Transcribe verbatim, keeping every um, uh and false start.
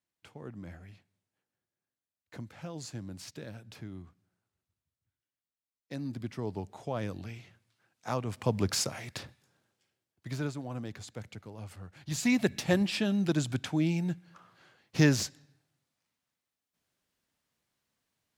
toward Mary compels him instead to end the betrothal quietly, out of public sight, because he doesn't want to make a spectacle of her. You see the tension that is between his